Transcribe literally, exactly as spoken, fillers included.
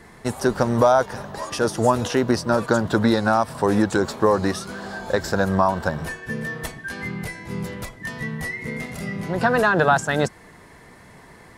Need to come back. Just one trip is not going to be enough for you to explore this excellent mountain. I mean, coming down to Las Leñas,